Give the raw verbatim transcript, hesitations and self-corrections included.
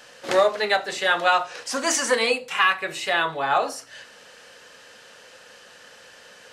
We're opening up the ShamWow. So this is an eight pack of ShamWows.